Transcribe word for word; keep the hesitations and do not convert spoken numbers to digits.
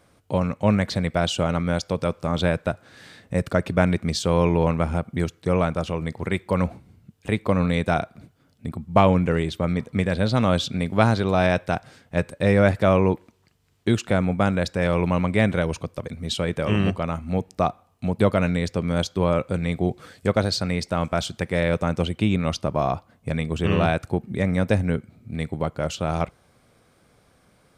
on onnekseni päässyt aina myös toteuttaa se, että, että kaikki bändit, missä on ollut, on vähän just jollain tasolla niin kuin rikkonut, rikkonut niitä niin kuin boundaries, vai mit, miten sen sanoisi, niin kuin vähän sillä lailla, että, että ei ole ehkä ollut, yksikään mun bändeistä ei ollut maailman genre-uskottavin, missä on itse ollut mm. mukana, mutta, mutta jokainen niistä on myös tuo, niin kuin, jokaisessa niistä on päässyt tekemään jotain tosi kiinnostavaa, ja niin kuin sillä lailla, mm. että kun jengi on tehnyt niin kuin vaikka jossain har-